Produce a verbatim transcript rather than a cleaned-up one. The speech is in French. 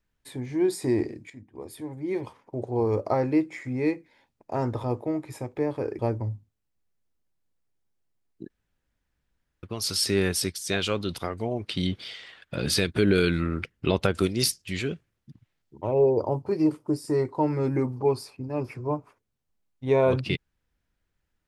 Ce jeu, c'est tu dois survivre pour euh, aller tuer un dragon qui s'appelle Dragon. Bon, ça, c'est, c'est, c'est un genre de dragon qui, euh, c'est un peu le, le- l'antagoniste du jeu. Euh, on peut dire que c'est comme le boss final, tu vois. Il y a Ok.